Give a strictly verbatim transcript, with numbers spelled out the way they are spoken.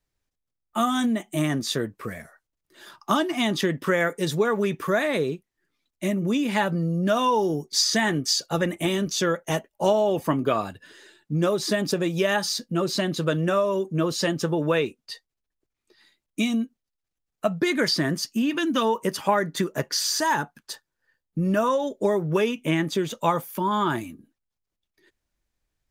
unanswered prayer. Unanswered prayer is where we pray and we have no sense of an answer at all from God. No sense of a yes, no sense of a no, no sense of a wait. In a bigger sense, even though it's hard to accept, no or wait answers are fine.